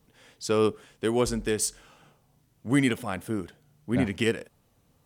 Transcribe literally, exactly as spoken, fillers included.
So there wasn't this, we need to find food. We yeah. need to get it.